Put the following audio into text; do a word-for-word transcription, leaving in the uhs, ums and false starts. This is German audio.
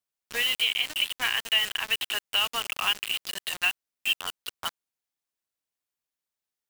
Gewöhne dir endlich mal an, deinen Arbeitsplatz sauber und ordentlich zu hinterlassen, Schnauze.